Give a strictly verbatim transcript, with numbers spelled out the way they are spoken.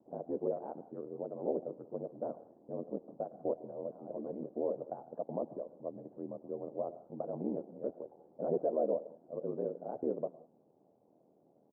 Uh, here's the way our atmosphere is, like on a roller coaster, going up and down. You know, it's switching back and forth, you know, like I mean, before in the past, a couple months ago, well, maybe three months ago when it was, by El Nino, the earthquake. And I hit that right on. It was there, actually, it was about